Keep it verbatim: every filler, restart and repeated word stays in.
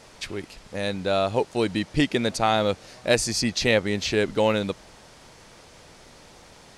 each week, and uh, hopefully be peaking the time of S E C championship going into the